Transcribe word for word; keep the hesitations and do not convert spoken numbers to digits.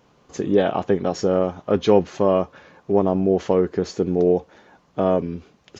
yeah, I think that's a, a job for when I'm more focused and more um,